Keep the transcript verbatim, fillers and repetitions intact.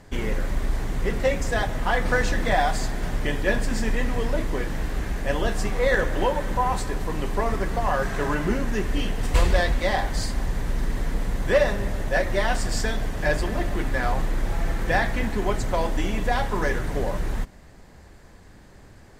It takes that high pressure gas, condenses it into a liquid, and lets the air blow across it from the front of the car to remove the heat from that gas. Then, that gas is sent as a liquid now back into what's called the evaporator core.